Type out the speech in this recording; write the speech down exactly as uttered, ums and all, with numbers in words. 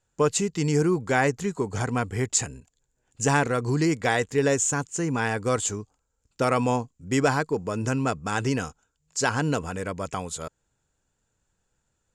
पछि तिनीहरू गायत्रीको घरमा भेट्छन्, जहाँ रघुले गायत्रीलाई साँच्चै माया गर्छु तर म विवाहको बन्धनमा बाँधिन चाहन्न भनेर बताउँछ।